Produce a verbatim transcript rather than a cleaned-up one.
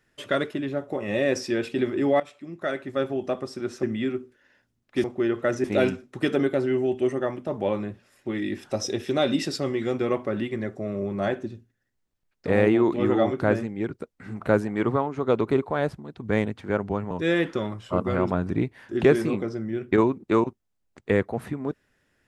Os caras que ele já conhece, eu acho que ele, eu acho que um cara que vai voltar pra seleção Casemiro, porque com ele o Casemiro, Sim. porque também o Casemiro voltou a jogar muita bola, né? Foi tá, é finalista, se não me engano, da Europa League, né, com o United. Então É, e o, voltou a e jogar o muito bem. Casimiro, tá- o Casimiro é um jogador que ele conhece muito bem, né? Tiveram bons momentos É, então, lá no jogaram, Real Madrid. ele Porque treinou o assim, Casemiro. eu, eu é, confio muito